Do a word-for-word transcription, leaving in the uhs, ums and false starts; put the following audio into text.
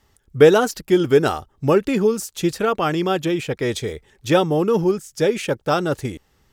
Ballast kill વિના, multihulls છીછરા પાણીમાં જઈ શકે છે, જ્યાં મોનોહુલ્સ જઈ શકતા નથી.